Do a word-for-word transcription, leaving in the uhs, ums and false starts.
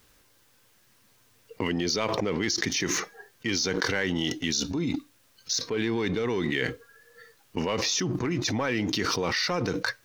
Внезапно выскочив из-за крайней избы с полевой дороги, во всю прыть маленьких лошадок